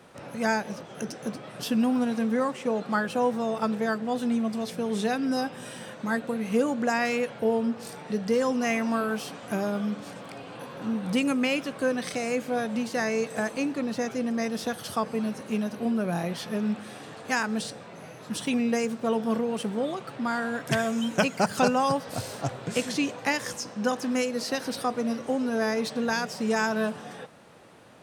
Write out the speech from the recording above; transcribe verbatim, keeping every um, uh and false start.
Ja, het, het, het, ze noemden het een workshop, maar zoveel aan het werk was er niet, want het was veel zenden. Maar ik word heel blij om de deelnemers um, dingen mee te kunnen geven die zij uh, in kunnen zetten in de medezeggenschap in het, in het onderwijs. En ja, mis, misschien leef ik wel op een roze wolk, maar um, ik geloof, ik zie echt dat de medezeggenschap in het onderwijs de laatste jaren